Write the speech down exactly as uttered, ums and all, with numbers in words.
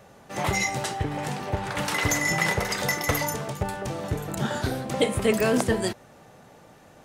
It's the ghost of the